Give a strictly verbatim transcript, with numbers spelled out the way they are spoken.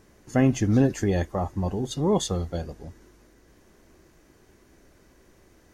A range of military aircraft models are also available.